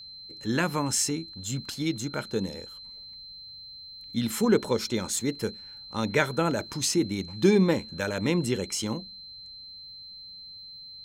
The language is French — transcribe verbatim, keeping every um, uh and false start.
l'avancée du pied du partenaire. Il faut le projeter ensuite en gardant la poussée des deux mains dans la même direction